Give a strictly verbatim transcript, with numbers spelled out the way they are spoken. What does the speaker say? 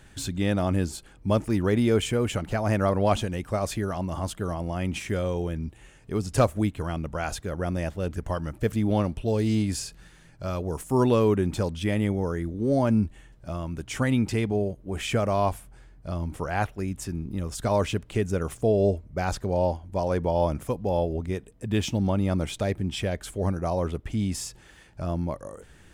Again on his monthly radio show. Sean Callahan, Robin Washington, Nate Klaus here on the Husker Online show. And it was a tough week around Nebraska, around the athletic department. fifty-one employees uh, were furloughed until January first. Um, the training table was shut off um, for athletes, and, you know, scholarship kids that are full, basketball, volleyball, and football will get additional money on their stipend checks, four hundred dollars a piece. Um,